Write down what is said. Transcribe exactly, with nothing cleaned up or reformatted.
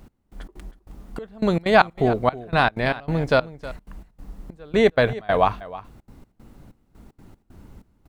ก็ถ้ามึงไม่อยากผูกวัดขนาดเนี้ยแล้วมึงจะมึงจะรีบไปทำไมวะ